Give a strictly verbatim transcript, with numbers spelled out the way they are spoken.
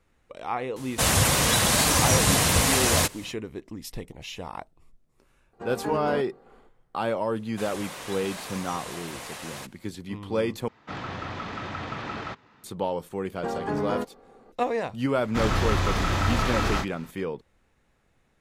I at least, I at least feel like we should have at least taken a shot. That's why I argue that we played to not lose at the end. Because if you mm. play to the ball with forty-five seconds left, oh yeah, you have no choice but he's going to take you down the field.